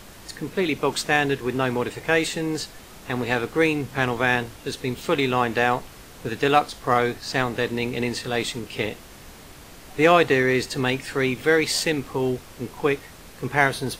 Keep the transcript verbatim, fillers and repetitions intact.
It's completely bog standard with no modifications, and we have a green panel van that's been fully lined out with a Deluxe Pro sound deadening and insulation kit. The idea is to make three very simple and quick comparisons